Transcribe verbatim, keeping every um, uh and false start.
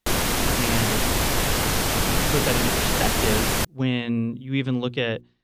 And to put that into perspective, when you even look at